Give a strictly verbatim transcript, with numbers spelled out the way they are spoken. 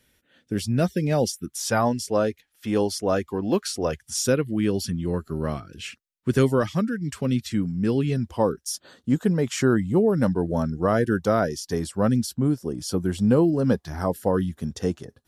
There's nothing else that sounds like, feels like, or looks like the set of wheels in your garage. With over one hundred twenty-two million parts, you can make sure your number one ride or die stays running smoothly, so there's no limit to how far you can take it.